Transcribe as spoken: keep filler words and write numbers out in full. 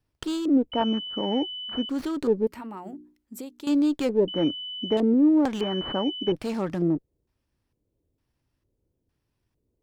के मिकामीखौ जिगुजौ द'जिथामआव जे केनि गेजेरजों द निउ अरलियान्सआव दैथायहरदोंमोन।